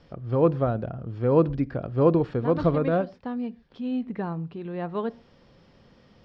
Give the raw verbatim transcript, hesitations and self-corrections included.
ועוד ועדה, ועוד בדיקה, ועוד רופא, ועוד חוות דעת. למה שמישהו סתם יגיד גם, כאילו יעבור את